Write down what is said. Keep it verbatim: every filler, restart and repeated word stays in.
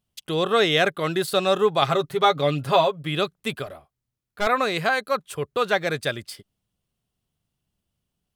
ଷ୍ଟୋରର air କଣ୍ଡିସନରରୁ ବାହାରୁଥିବା ଗନ୍ଧ ବିରକ୍ତିକର, କାରଣ ଏହା ଏକ ଛୋଟ ଜାଗାରେ ଚାଲିଛି।